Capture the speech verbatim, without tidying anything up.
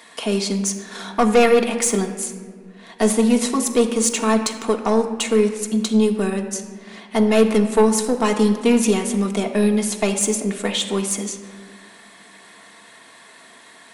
occasions of varied excellence, as the youthful speakers tried to put old truths into new words, and made them forceful by the enthusiasm of their earnest faces and fresh voices.